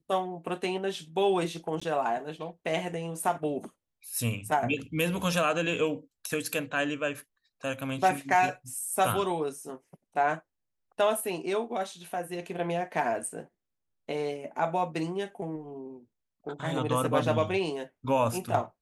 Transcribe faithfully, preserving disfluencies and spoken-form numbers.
são proteínas boas de congelar, elas não perdem o sabor, Sim. sabe? Me- Mesmo congelado, ele, eu, se eu esquentar, ele vai, teoricamente, Vai ficar manter. Tá. saboroso, tá? Então, assim, eu gosto de fazer aqui pra minha casa é, abobrinha com, com Ai, eu carne moída. adoro Você gosta de babinha. abobrinha? Gosto. Então.